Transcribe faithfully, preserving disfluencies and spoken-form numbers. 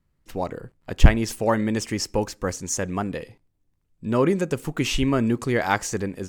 water, a Chinese foreign ministry spokesperson said Monday. Noting that the Fukushima nuclear accident is